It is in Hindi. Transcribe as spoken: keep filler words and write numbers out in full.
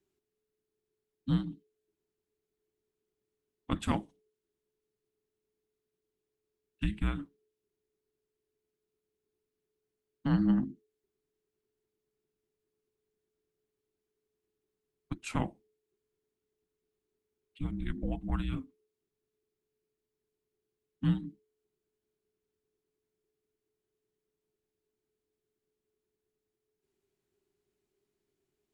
हम्म। अच्छा। ठीक है। हम्म हम्म। अच्छा। चलिए बहुत बढ़िया। हम्म।